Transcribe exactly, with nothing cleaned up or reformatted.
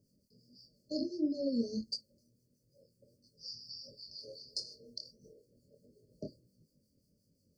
I don't know yet.